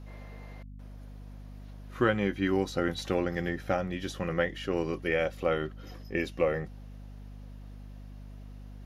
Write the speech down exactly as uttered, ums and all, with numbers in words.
For any of you also installing a new fan, you just want to make sure that the airflow is blowing